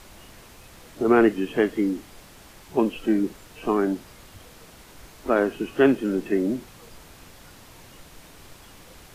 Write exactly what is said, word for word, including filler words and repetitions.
the manager says he wants to sign players to strengthen the team.